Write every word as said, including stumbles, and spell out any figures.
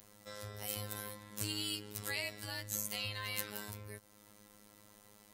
I am a deep red blood stain, I am a